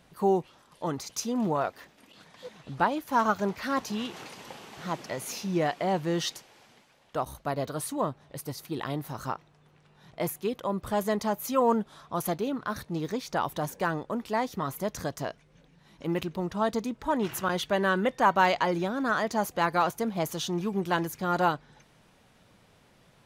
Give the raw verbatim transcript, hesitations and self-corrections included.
und Teamwork. Beifahrerin Kathi hat es hier erwischt. Doch bei der Dressur ist es viel einfacher. Es geht um Präsentation. Außerdem achten die Richter auf das Gang- und Gleichmaß der Tritte. Im Mittelpunkt heute die Pony-Zweispänner, mit dabei Aljana Altersberger aus dem hessischen Jugendlandeskader.